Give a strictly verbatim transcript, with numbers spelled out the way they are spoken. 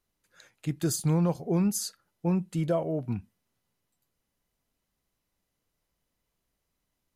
Gibt es nur noch uns und die da oben.